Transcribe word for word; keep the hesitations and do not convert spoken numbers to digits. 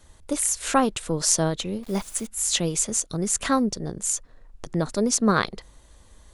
This frightful surgery left its traces on his countenance, but not on his mind.